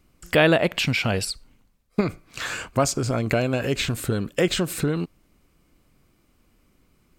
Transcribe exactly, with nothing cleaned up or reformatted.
Geiler Action-Scheiß. Hm. Was ist ein geiler Actionfilm? Actionfilm